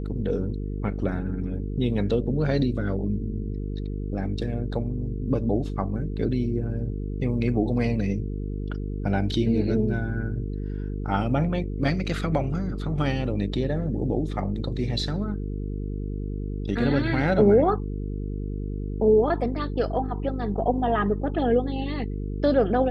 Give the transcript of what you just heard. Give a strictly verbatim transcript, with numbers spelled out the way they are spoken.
cũng được, hoặc là như ngành tôi cũng có thể đi vào làm cho công bên bộ quốc phòng á, kiểu đi ờ, theo nghĩa vụ công an này, và làm chuyên Ừ, về bên ừ. ờ, ở bán mấy bán mấy cái pháo bông á, pháo hoa đồ này kia đó, bộ bộ quốc phòng công ty hai sáu á, thì cái đó bên À, hóa đâu mà. ủa, ủa, tính ra kiểu ông học chuyên ngành của ông mà làm được quá trời luôn ha. Tôi tưởng đâu